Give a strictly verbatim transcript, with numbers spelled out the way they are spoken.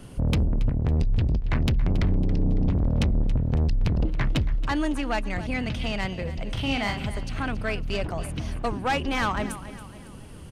I'm Lindsay Wegner here in the K and N booth, and K and N has a ton of great vehicles, but right now I'm